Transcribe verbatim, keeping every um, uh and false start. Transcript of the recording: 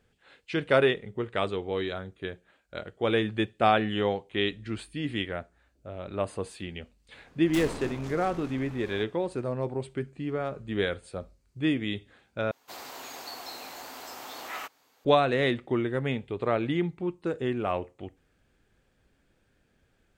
cercare in quel caso poi anche eh, qual è il dettaglio che giustifica eh, l'assassinio. Devi essere in grado di vedere le cose da una prospettiva diversa. Devi eh, quale è il collegamento tra l'input e l'output.